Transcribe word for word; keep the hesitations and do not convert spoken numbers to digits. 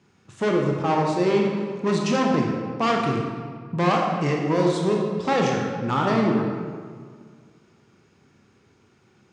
The foot of the palisade was jumping, barking, but it was with pleasure, not anger.